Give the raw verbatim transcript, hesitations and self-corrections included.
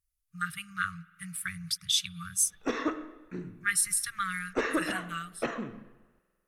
loving mum and friend that she was. My sister Mara for her love,